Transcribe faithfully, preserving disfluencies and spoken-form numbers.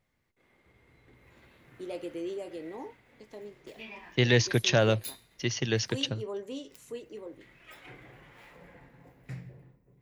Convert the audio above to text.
Y la que te diga que no, está mintiendo. Sí, lo he escuchado. Sí, sí, lo he escuchado. Fui y volví, fui y volví.